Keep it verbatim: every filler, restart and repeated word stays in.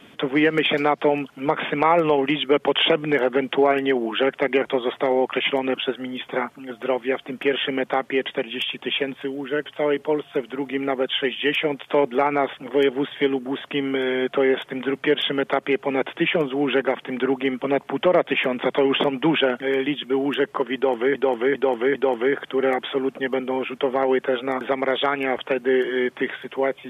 Przygotowujemy się na tą maksymalną liczbę potrzebnych ewentualnie łóżek, tak jak to zostało określone przez ministra zdrowia w tym pierwszym etapie czterdzieści tysięcy łóżek w całej Polsce, w drugim nawet sześćdziesiąt. To dla nas w województwie lubuskim to jest w tym pierwszym etapie ponad tysiąc łóżek, a w tym drugim ponad półtora tysiąca. To już są duże liczby łóżek covidowych, dowych, dowych, dowych, które absolutnie będą rzutowały też na zamrażania wtedy tych sytuacji